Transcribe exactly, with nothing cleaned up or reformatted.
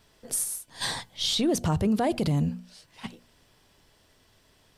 She was popping Vicodin. Right.